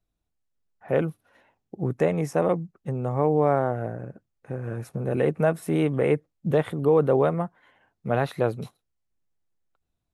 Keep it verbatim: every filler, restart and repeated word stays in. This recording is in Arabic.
حلو. وتاني سبب ان هو آه، اسمه ده، لقيت نفسي بقيت داخل جوه دوامة ملهاش لازمة.